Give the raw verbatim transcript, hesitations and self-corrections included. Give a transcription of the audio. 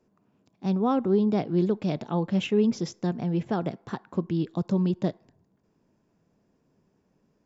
And while doing that, we looked at our cashiering system and we felt that part could be automated.